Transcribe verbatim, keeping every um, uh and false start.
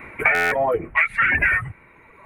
Going. I say again.